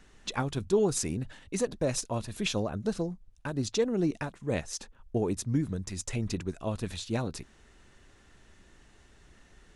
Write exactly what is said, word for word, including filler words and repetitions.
Out-of-door scene is at best artificial and little, and is generally at rest, or its movement is tainted with artificiality.